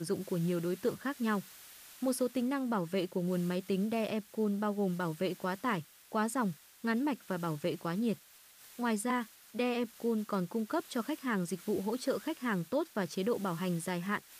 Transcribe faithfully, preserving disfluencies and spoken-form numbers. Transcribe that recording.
dụng của nhiều đối tượng khác nhau. Một số tính năng bảo vệ của nguồn máy tính đê e ép Cool bao gồm bảo vệ quá tải, quá dòng, ngắn mạch và bảo vệ quá nhiệt. Ngoài ra, đê e ép Cool còn cung cấp cho khách hàng dịch vụ hỗ trợ khách hàng tốt và chế độ bảo hành dài hạn,